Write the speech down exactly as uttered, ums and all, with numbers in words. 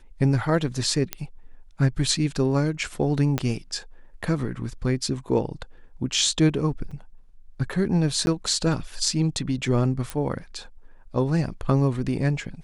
In the heart of the city, I perceived a large folding gate, covered with plates of gold, which stood open. A curtain of silk stuff seemed to be drawn before it. A lamp hung over the entrance.